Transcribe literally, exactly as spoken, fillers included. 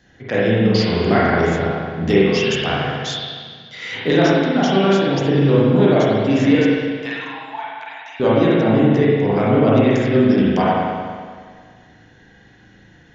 cayendo sobre la cabeza de los españoles. En las últimas horas hemos tenido nuevas noticias del rumbo emprendido abiertamente por la nueva dirección del paro.